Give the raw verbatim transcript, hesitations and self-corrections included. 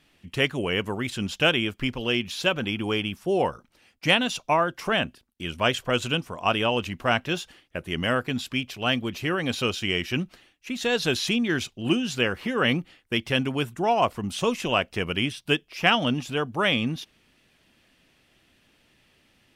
Takeaway of a recent study of people aged seventy to eighty-four. Janice R. Trent is Vice President for Audiology Practice at the American Speech Language Hearing Association. She says as seniors lose their hearing, they tend to withdraw from social activities that challenge their brains